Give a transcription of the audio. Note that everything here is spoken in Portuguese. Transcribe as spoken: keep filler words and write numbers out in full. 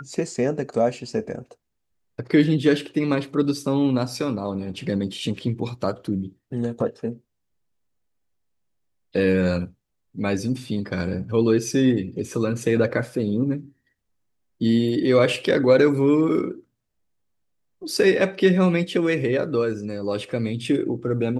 sessenta que tu acha? Setenta. É porque hoje em dia acho que tem mais produção nacional, né? Antigamente tinha que importar tudo. Né, pode ser. É, mas enfim, cara, rolou esse, esse lance aí da cafeína. E eu acho que agora eu vou. Não sei, é porque realmente eu errei a dose, né? Logicamente, o problema